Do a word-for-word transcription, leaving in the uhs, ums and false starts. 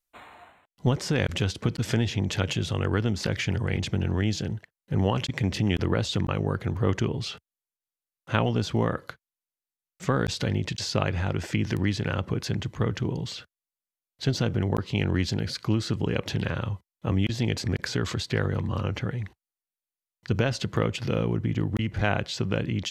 Let's say I've just put the finishing touches on a rhythm section arrangement in Reason and want to continue the rest of my work in Pro Tools. How will this work? First, I need to decide how to feed the Reason outputs into Pro Tools. Since I've been working in Reason exclusively up to now, I'm using its mixer for stereo monitoring. The best approach, though, would be to repatch so that each